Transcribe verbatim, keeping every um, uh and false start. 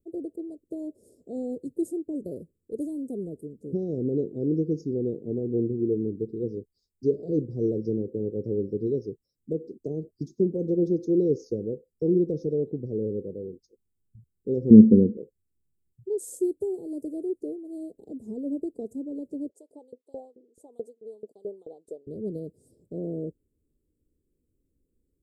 এরকম একটা ইকুয়েশন পাল্টায়, এটা জানতাম না। কিন্তু হ্যাঁ মানে আমি দেখেছি মানে আমার বন্ধুগুলোর মধ্যে, ঠিক আছে, যে এই ভাল লাগছে না ওকে আমার কথা বলতে, ঠিক আছে, বাট তার কিছুক্ষণ পর যখন সে চলে এসছে আবার, তখন কিন্তু তার সাথে আবার খুব ভালোভাবে কথা বলছে, এরকম একটা ব্যাপার। না সেটা আলাদা, জানো তো, মানে ভালোভাবে কথা বলাতে হচ্ছে খানিকটা সামাজিক নিয়ম কানুন মানার জন্য, মানে